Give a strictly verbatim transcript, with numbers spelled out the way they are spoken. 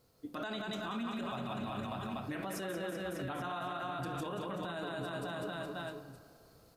पता नहीं नहीं काम ही नहीं कर पाता। मेरे पास डाटा जब जरूरत पड़ता है